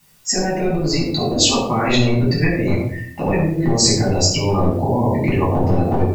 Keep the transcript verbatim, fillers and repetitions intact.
Você vai traduzir toda a sua página aí do T V Bingo. Então é bom que você cadastrou lá no Coop, criou a conta da Corretora